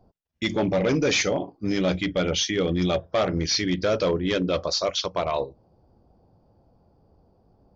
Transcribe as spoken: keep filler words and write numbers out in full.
I quan parlem d'això, ni l'equiparació ni la permissivitat haurien de passar-se per alt.